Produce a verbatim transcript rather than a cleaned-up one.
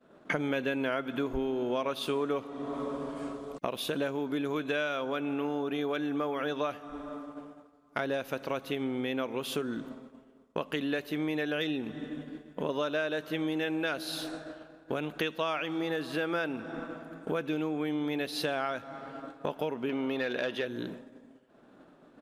محمدًا عبده ورسوله أرسله بالهدى والنور والموعظة على فترة من الرسل وقلة من العلم وضلالة من الناس وانقطاع من الزمان ودنو من الساعة وقرب من الأجل.